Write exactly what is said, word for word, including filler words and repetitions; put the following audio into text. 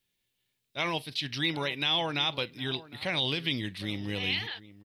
I don't know if it's your dream right now or not, but you're you're kind of living your dream, really. Yeah.